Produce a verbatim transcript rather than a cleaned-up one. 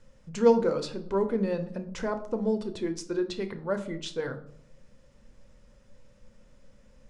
Drilgos had broken in and trapped the multitudes that had taken refuge there.